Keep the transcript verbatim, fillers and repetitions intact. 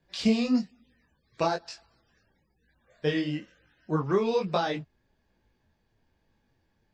king, but they were ruled by